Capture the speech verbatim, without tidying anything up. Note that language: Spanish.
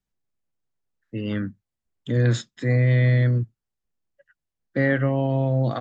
Sí. Este, pero